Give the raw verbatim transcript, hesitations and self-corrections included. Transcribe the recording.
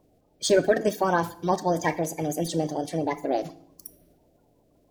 She reportedly fought off multiple attackers and was instrumental in turning back the raid.